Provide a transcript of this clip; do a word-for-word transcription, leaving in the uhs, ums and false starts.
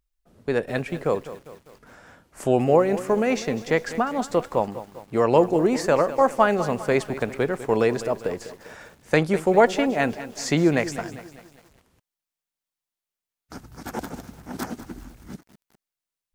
with an entry code. For more information, check Smanos dot com, your local reseller, or find us on Facebook and Twitter for latest updates. Thank you for watching and see you next time.